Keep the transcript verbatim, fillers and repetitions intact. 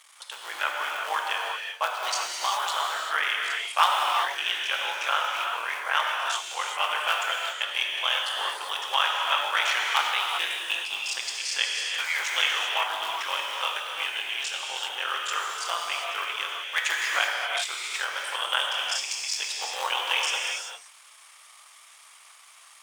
Remembering war dead by placing flowers on their graves. Following year, he and General John B. Murray rallied the support of other veterans and made plans for a village-wide commemoration on May fifth, eighteen sixty-six. Two years later, Waterloo joined with other communities in holding their observance on May thirtieth. Richard Schreck, research chairman for the nineteen sixty-six Memorial Day Symphony.